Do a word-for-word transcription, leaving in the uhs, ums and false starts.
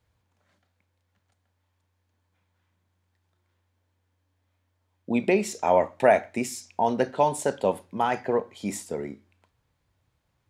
We base our practice on the concept of microhistory.